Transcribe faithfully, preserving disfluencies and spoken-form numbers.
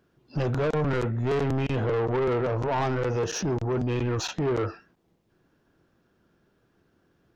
The governor gave me her word of honor that she wouldn't interfere.